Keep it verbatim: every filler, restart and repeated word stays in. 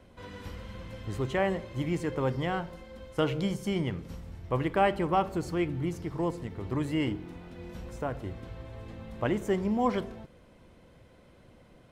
Не случайно девиз этого дня «Сожги синим». Вовлекайте в акцию своих близких родственников, друзей. Кстати, полиция не может